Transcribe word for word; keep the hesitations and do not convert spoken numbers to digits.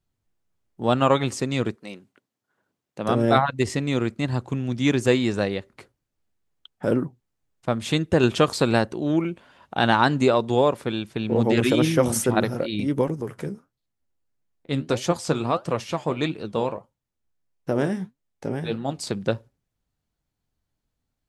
وانا راجل سينيور اتنين. تمام، تمام. بعد سينيور اتنين هكون مدير زي زيك. حلو. فمش انت الشخص اللي هتقول انا عندي ادوار في ال- في وهو مش انا المديرين الشخص ومش اللي عارف هرقيه ايه. برضه لكده؟ انت الشخص اللي هترشحه للإدارة، تمام. تمام. للمنصب ده.